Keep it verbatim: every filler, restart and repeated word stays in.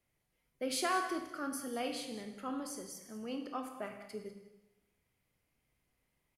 They shouted consolation and promises and went off back to the